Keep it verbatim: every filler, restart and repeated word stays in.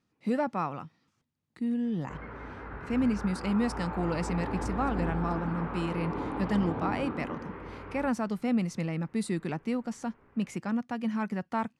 Hyvä Paula. Kyllä. Feminismiys ei myöskään kuulu esimerkiksi Valviran valvonnan piiriin, joten lupaa ei peruta. Kerran saatu feminismileima pysyy kyllä tiukassa, miksi kannattaakin harkita tarkkaan